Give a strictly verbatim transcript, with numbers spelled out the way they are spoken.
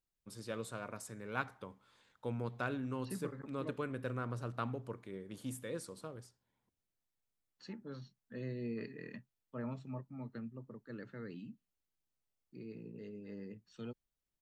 entonces ya los agarras en el acto. Como tal, no, Sí, por se- no te ejemplo, pueden meter nada más al tambo porque dijiste eso, ¿sabes? sí, pues eh, podríamos tomar como ejemplo, creo que el F B I, que suele